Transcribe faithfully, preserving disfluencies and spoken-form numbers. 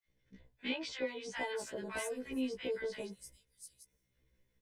Make sure you sign up for the bi-weekly newspaper so